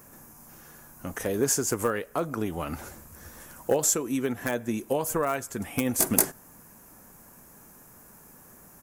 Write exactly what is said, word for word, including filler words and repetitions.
Okay, this is a very ugly one. Also even had the authorized enhancement